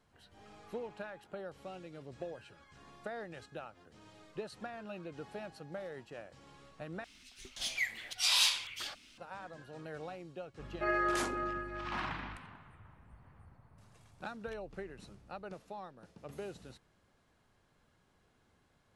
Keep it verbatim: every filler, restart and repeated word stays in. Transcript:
full taxpayer funding of abortion, fairness doctrine, dismantling the Defense of Marriage Act, and ma the items on their lame duck agenda. I'm Dale Peterson. I've been a farmer, a business